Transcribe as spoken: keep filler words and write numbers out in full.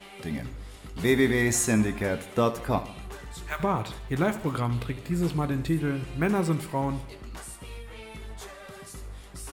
Dingen. w w w punkt syndicat punkt com. Herr Barth, Ihr Live-Programm trägt dieses Mal den Titel Männer sind Frauen.